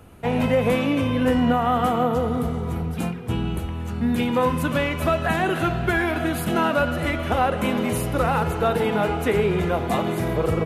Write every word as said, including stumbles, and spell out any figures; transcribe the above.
De hele nacht. Niemand weet wat er gebeurd is nadat ik haar in die straat daar in Athene had verwacht.